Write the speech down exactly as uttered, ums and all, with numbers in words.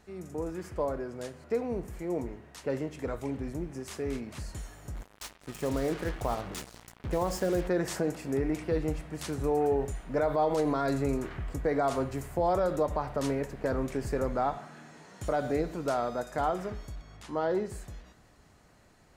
E boas histórias, né? Tem um filme que a gente gravou em dois mil e dezesseis, se chama Entre Quadros. Tem uma cena interessante nele que a gente precisou gravar uma imagem que pegava de fora do apartamento, que era no terceiro andar, para dentro da, da casa, mas